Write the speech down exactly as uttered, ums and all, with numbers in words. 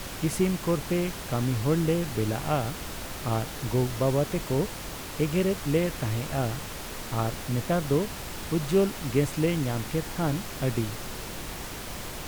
ᱤᱥᱤᱱ ᱠᱚᱨᱛᱮ ᱠᱟᱹᱢᱤ ᱦᱚᱲᱞᱮ ᱵᱮᱞᱟᱜ ᱟ ᱟᱨ ᱜᱚ ᱵᱟᱵᱟ ᱛᱮᱠᱚ ᱮᱜᱮᱨᱮᱫ ᱞᱮ ᱛᱟᱦᱮᱸᱜ ᱟ ᱾ ᱟᱨ ᱱᱮᱛᱟᱨ ᱫᱚ ᱩᱡᱡᱚᱞ ᱜᱮᱥᱞᱮ ᱧᱟᱢ ᱠᱮᱫ ᱠᱷᱟᱱ ᱟᱹᱰᱤ